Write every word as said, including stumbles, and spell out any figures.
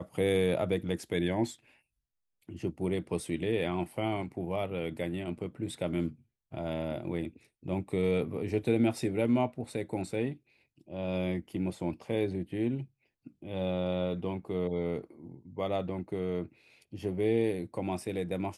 Après, avec l'expérience, je pourrais postuler et enfin pouvoir euh, gagner un peu plus quand même. Euh, oui. Donc, euh, je te remercie vraiment pour ces conseils euh, qui me sont très utiles. Euh, donc, euh, voilà, donc euh, je vais commencer les démarches